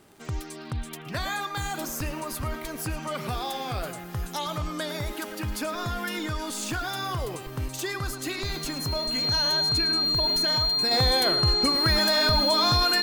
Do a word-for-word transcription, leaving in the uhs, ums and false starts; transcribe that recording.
Now Madison was working super hard on a makeup tutorial show. She was teaching smoky eyes to folks out there who really wanted